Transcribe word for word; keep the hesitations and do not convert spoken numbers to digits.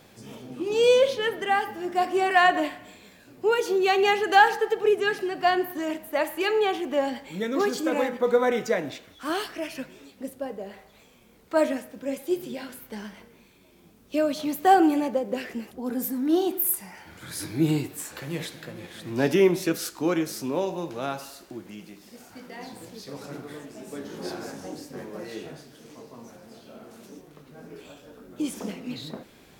Миша, здравствуй, как я рада. Очень я не ожидала, что ты придешь на концерт. Совсем не ожидала. Мне нужно Очень с тобой рада. поговорить, Анечка. А, хорошо. Господа, пожалуйста, простите, я устала. Я очень устала, мне надо отдохнуть. О, разумеется. Разумеется. Конечно, конечно. Надеемся вскоре снова вас увидеть. До свидания. Всего хорошего. Иди сюда, Миша.